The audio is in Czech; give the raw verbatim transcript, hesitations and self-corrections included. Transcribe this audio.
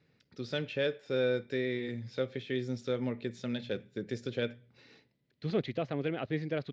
Tu jsem čet, ty Selfish Reasons to Have More Kids jsem nečet. Ty, ty jsi to čet? Tu som čítal samozrejme a myslím teraz tú